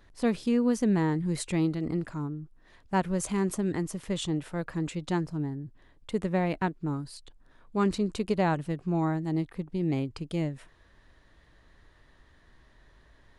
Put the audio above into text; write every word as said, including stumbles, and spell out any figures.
Sir Hugh was a man who strained an income that was handsome and sufficient for a country gentleman, to the very utmost, wanting to get out of it more than it could be made to give.